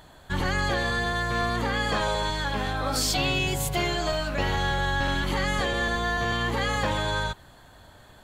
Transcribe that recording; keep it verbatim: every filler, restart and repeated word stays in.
Well, she's still